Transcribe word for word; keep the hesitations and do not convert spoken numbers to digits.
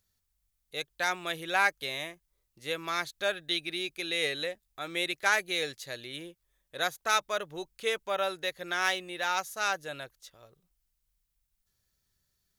एकटा महिलाकेँ जे मास्टर डिग्रीक लेल अमेरिका गेल छलीह, रस्ता पर भूखे पड़ल देखनाइ निराशाजनक छल।